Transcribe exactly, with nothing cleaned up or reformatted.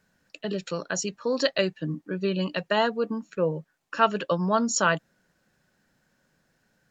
a little as he pulled it open, revealing a bare wooden floor covered on one side